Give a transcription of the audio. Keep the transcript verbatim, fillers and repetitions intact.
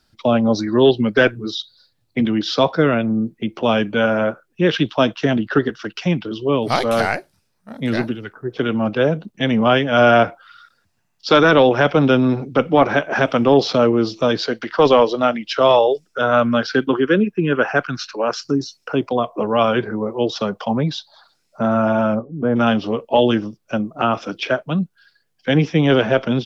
playing Aussie rules. My dad was into his soccer, and he played. Uh, he actually played county cricket for Kent as well. Okay. So okay. He was a bit of a cricketer, my dad. Anyway, uh, so that all happened, and but what ha- happened also was they said, because I was an only child, um, they said, look, if anything ever happens to us, these people up the road who were also Pommies, uh, their names were Olive and Arthur Chapman. If anything ever happens,